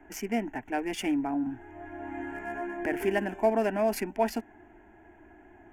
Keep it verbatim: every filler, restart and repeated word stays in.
Presidenta Claudia Sheinbaum. Perfilan el cobro de nuevos impuestos